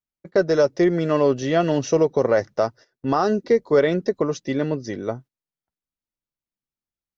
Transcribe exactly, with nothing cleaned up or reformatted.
della terminologia non solo corretta, ma anche coerente con lo stile Mozilla.